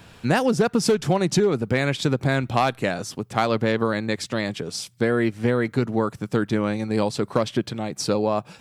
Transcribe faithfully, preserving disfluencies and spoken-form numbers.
And that was episode twenty-two of the Banished to the Pen podcast with Tyler Baber and Nick Stranges. Very, very good work that they're doing, and they also crushed it tonight. So uh,